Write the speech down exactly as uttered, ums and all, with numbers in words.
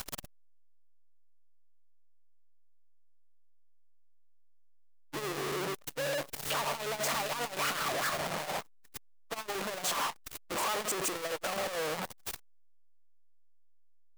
จริงๆเลยก็คือ